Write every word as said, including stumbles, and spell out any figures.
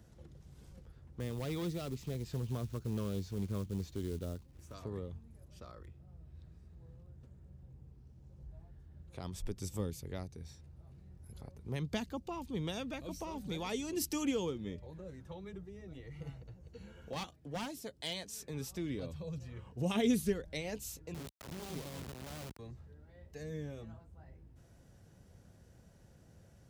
Man, why you always gotta be making so much motherfucking noise when you come up in the studio, dog? Sorry. For real. Sorry. Okay, I'm gonna spit this verse. I got this. I got this. Man, back up off me, man. Back up off me. Why are you in the studio with me? Hold up. You told me to be in here. Why Why is there ants in the studio? I told you. Why is there ants in the studio? Damn.